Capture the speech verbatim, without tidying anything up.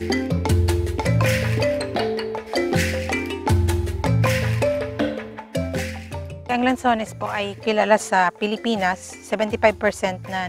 Ang lansones po ay kilala sa Pilipinas, seventy-five percent na